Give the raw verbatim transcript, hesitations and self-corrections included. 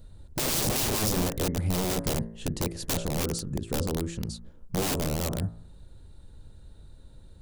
President Abraham Lincoln should take special notice of these resolutions, more than another.